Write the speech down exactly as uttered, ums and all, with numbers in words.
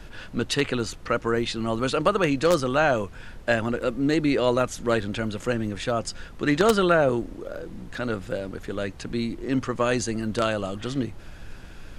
meticulous preparation and all the rest. And by the way, he does allow, uh, when, uh, maybe all that's right in terms of framing of shots, but he does allow uh, kind of, um, if you like, to be improvising in dialogue, doesn't he?